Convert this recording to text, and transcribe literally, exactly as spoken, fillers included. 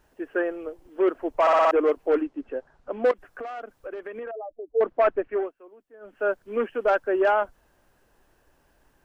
în vârful paradelor politice. În mod clar, revenirea la popor poate fi o soluție, însă nu știu dacă ea